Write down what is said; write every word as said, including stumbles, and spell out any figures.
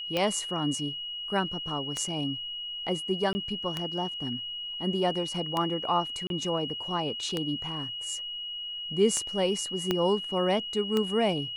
"Yes, Phronsie," Grandpapa was saying, as the young people had left them, and the others had wandered off to enjoy the quiet, shady paths. "This place was the old Forêt de Rouvray,